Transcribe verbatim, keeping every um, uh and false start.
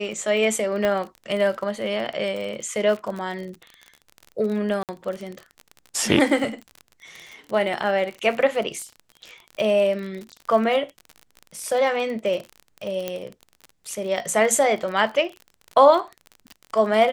soy ese uno, eh, ¿cómo sería? Eh, cero coma uno por ciento. Sí. Bueno, a ver, ¿qué preferís? Eh, ¿comer solamente eh, sería salsa de tomate o comer